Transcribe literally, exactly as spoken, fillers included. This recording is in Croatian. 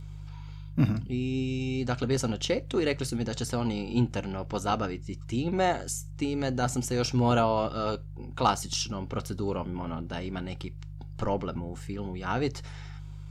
Mm-hmm. I dakle bio sam na chatu i rekli su mi da će se oni interno pozabaviti time, s time da sam se još morao uh, klasičnom procedurom, ono, da ima neki problem u filmu javiti.